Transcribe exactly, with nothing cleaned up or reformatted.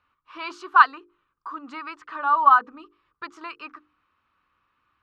ਹੇ ਸ਼ੇਫਾਲੀ, ਖੁੰਝੇ ਵਿੱਚ ਖੜ੍ਹਾ ਉਹ ਆਦਮੀ ਪਿਛਲੇ ਇੱਕ